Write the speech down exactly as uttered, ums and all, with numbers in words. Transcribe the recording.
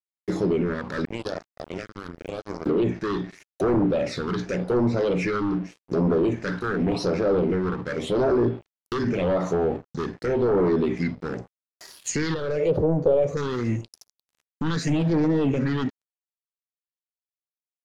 hijo de Nueva Palmira, hablando del oeste, cuenta sobre esta consagración donde destacó, más allá del logro personal, el trabajo de todo el equipo. Sí, la verdad que fue un trabajo de una señal que viene del dos mil veinte.